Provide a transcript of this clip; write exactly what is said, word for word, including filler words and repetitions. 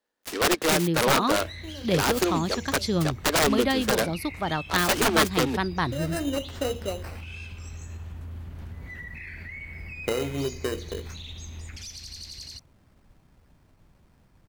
Lý rõ, để gỡ khó cho các trường, mới đây Bộ Giáo dục và Đào tạo đã ban hành văn bản hướng